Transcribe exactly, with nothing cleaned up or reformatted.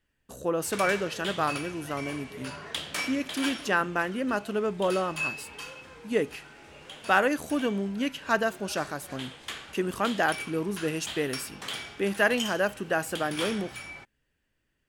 خلاصه برای داشتن برنامه روزانه میگیم که یک جوری جمع‌بندی مطالب بالا هم هست. یک، برای خودمون یک هدف مشخص کنیم که میخوایم در طول روز بهش برسیم. بهتره این هدف تو دسته‌بندی‌های مختلف